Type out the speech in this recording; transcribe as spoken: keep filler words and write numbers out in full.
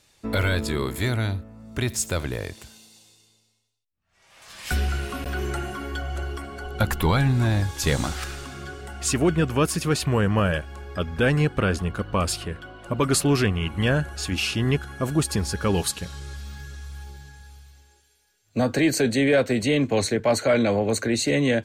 Радио «Вера» представляет актуальная тема. Сегодня двадцать восьмое мая, отдание праздника Пасхи. О богослужении дня священник Августин Соколовский. На тридцать девятый день после пасхального воскресения